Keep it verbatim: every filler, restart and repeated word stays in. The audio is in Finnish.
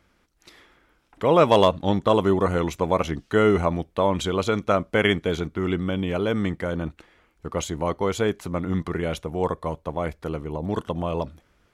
Kalevala on talviurheilusta varsin köyhä, mutta on siellä sentään perinteisen tyylin menijä Lemminkäinen, joka sivakoi seitsemän ympyriäistä vuorokautta vaihtelevilla murtomailla